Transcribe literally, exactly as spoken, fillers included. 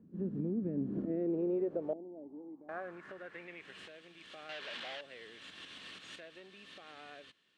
Just moving, and he needed the money like really bad, and he sold that thing to me for seventy-five at Ball Hairs. seventy-five